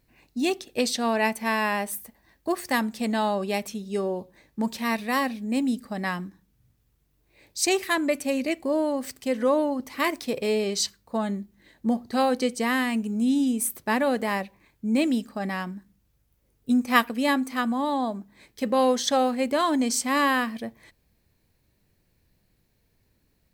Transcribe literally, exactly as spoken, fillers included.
یک اشارت است، گفتم کنایتی و مکرر نمی کنم. شیخم به طیره گفت که رو ترک عشق کن، محتاج جنگ نیست برادر نمی کنم. این تقویم تمام که با شاهدان شهر